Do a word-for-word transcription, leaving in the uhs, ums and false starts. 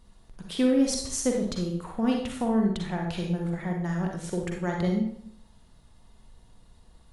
A curious passivity quite foreign to her came over her now at the thought of Reddin.